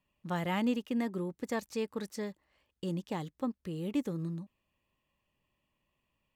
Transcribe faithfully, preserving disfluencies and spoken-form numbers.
വരാനിരിക്കുന്ന ഗ്രൂപ്പ് ചർച്ചയെക്കുറിച്ച് എനിക്ക് അൽപ്പം പേടി തോന്നുന്നു.